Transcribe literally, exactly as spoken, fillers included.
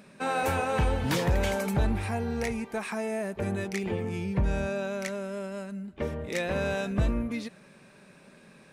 يا من حليت حياتنا بالإيمان، يا من بج